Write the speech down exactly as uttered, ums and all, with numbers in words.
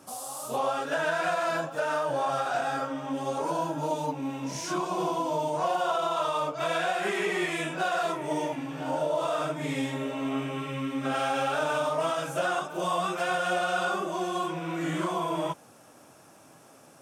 الصلاة وأمرهم شورى بينهم ومما رزقناهم